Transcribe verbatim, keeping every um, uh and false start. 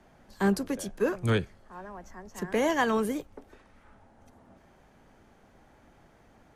Un tout petit peu. Oui. Super, allons-y.